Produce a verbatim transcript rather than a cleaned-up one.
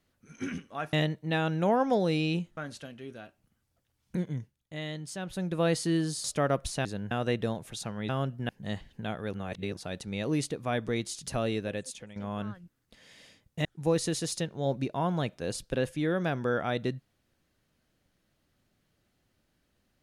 And now normally phones don't do that. Mm-mm. And Samsung devices start up season. Now they don't for some reason. Sound, eh, not real nice deal side to me. At least it vibrates to tell you that it's turning on. And voice assistant won't be on like this, but if you remember, I did